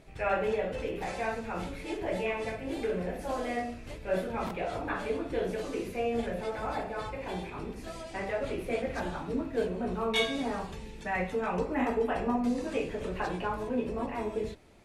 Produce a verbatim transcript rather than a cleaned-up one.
Rồi bây giờ quý vị phải cho Xuân Hồng chút xíu thời gian cho cái nước đường này nó sôi lên. Rồi Xuân Hồng chở mặt cái mứt gừng cho quý vị xem. Rồi sau đó là cho cái thành phẩm, là cho quý vị xem cái thành phẩm mứt gừng của mình ngon như thế nào. Và Xuân Hồng lúc nào cũng vậy mong muốn quý vị thật sự thành công với những món ăn trên